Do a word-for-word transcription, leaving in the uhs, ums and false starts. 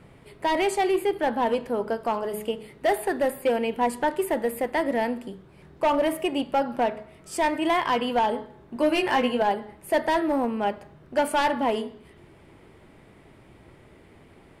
कार्यशैली से प्रभावित होकर कांग्रेस के दस सदस्यों ने भाजपा की सदस्यता ग्रहण की। कांग्रेस के दीपक भट्ट, शांतिलाल अडीवाल, गोविंद अडीवाल, सतार मोहम्मद, गफार भाई,